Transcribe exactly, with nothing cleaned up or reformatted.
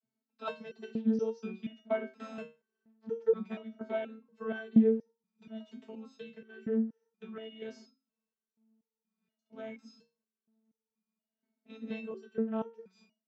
Documentation is also a huge part of Math. For ProCat, we provide a variety of dimension tools so you can measure the radius, lengths, and angles of different objects.